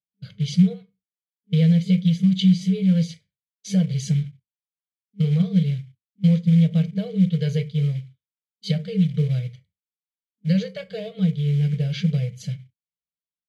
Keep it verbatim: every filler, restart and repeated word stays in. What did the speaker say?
Их письмом я на всякий случай сверилась с адресом. Ну, мало ли, может, меня порталом туда закинул. Всякое ведь бывает. Даже такая магия иногда ошибается.